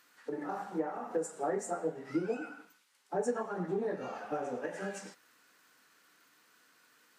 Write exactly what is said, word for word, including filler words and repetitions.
Und im achten Jahr des Reichs sagt er den Jüngern, als er noch ein Junge war, also rechnet,